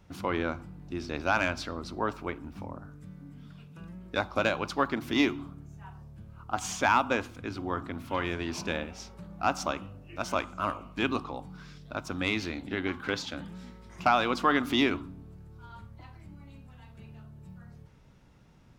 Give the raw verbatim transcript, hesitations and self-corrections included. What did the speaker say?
For you these days, that answer was worth waiting for. Yeah, Claudette, what's working for you? A Sabbath is working for you these days. That's like, that's like, I don't know, biblical. That's amazing. You're a good Christian. Callie, what's working for you?